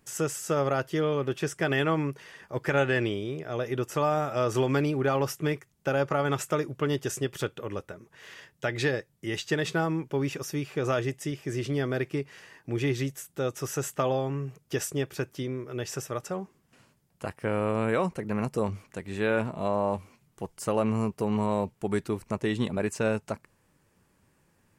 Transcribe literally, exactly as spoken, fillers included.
ses vrátil do Česka nejenom okradený, ale i docela zlomený událostmi, které právě nastaly úplně těsně před odletem. Takže ještě než nám povíš o svých zážitcích z Jižní Ameriky, můžeš říct, co se stalo těsně před tím, než ses vracel? Tak jo, tak jdeme na to. Takže po celém tom pobytu na té Jižní Americe, tak